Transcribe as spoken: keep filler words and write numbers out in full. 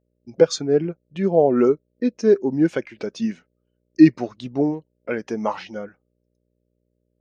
personnelle, durant le était au mieux facultative, et pour Gibbon, elle était marginale.